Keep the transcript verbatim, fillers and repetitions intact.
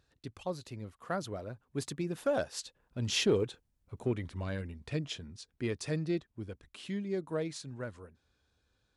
Depositing of Crasweller was to be the first, and should, according to my own intentions, be attended with a peculiar grace and reverence.